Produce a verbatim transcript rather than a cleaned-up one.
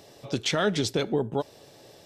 The charges that were brought